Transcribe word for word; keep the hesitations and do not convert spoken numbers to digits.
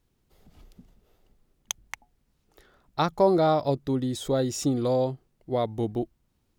Akonga otuli suai sin lo wa bobo